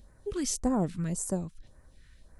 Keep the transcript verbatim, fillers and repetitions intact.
I starve myself.